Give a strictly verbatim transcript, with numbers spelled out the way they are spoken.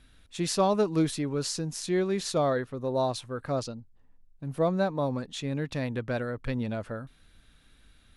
She saw that Lucy was sincerely sorry for the loss of her cousin, and from that moment she entertained a better opinion of her.